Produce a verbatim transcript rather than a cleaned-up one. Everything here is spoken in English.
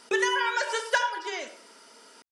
Banana